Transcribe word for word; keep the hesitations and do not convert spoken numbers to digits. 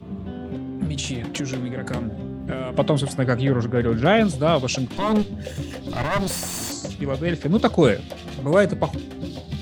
мячи чужим игрокам. Потом, собственно, как Юра уже говорил, Giants, да, Вашингтон, Рамс, Филадельфия. Ну, такое. Бывает и похуже.